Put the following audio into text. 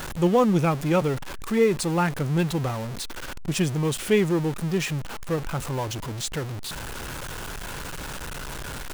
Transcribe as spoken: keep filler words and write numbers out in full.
The one without the other creates a lack of mental balance, which is the most favorable condition for a pathological disturbance.